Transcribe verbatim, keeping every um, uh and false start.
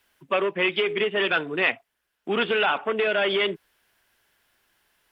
곧바로 벨기에 브뤼셀을 방문해 우르슐라 폰 데어 라이엔